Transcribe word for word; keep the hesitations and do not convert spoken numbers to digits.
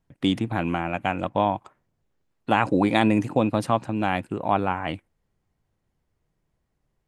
ปีที่ผ่านมาแล้วกันแล้วก็ราหูอีกอันหนึ่งที่คนเขาชอบทำนายคือออนไลน์